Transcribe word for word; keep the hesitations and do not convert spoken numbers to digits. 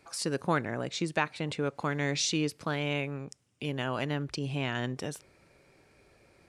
to the corner. Like she's backed into a corner. She's playing, you know, an empty hand as